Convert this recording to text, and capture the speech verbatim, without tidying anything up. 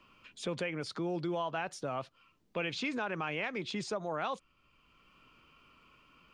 still take them to school, do all that stuff. But if she's not in Miami, she's somewhere else.